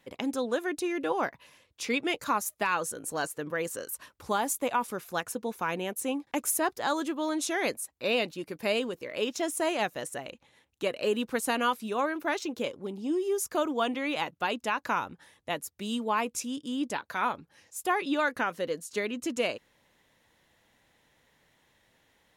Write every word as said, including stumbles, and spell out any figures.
and delivered to your door. Treatment costs thousands less than braces. Plus, they offer flexible financing, accept eligible insurance, and you can pay with your H S A F S A. Get eighty percent off your impression kit when you use code WONDERY at Byte dot com. That's B Y T E dot com. Start your confidence journey today.